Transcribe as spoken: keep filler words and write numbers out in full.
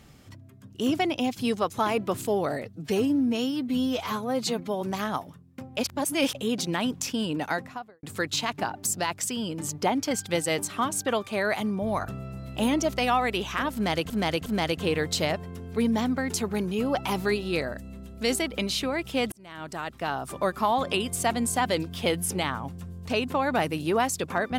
Even if you've applied before, they may be eligible now. Itbuznik age nineteen are covered for checkups, vaccines, dentist visits, hospital care, and more. And if they already have Medic Medic Medicaid chip, remember to renew every year. Visit insure kids now dot gov or call eight seven seven kids now. Paid for by the U S Department